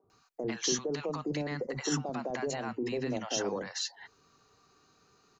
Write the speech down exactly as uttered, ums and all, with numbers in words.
El sud del continent és un pantà geganter de dinosaures.